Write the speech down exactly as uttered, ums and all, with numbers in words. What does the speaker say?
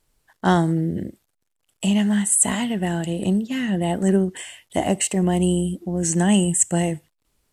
Um, and I'm not sad about it. And yeah, that little, the extra money was nice, but